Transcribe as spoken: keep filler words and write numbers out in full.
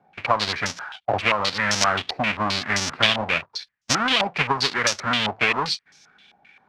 television as well as A M I T V in Canada. We like to visit with our Canadian reporters